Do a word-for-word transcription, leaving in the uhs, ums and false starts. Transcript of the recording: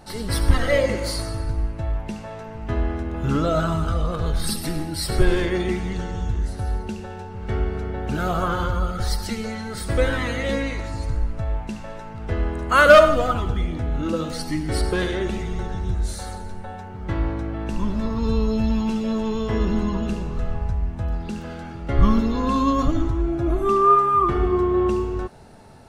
in space, lost in space, lost in space. I don't wanna be lost in space. Ooh, ooh.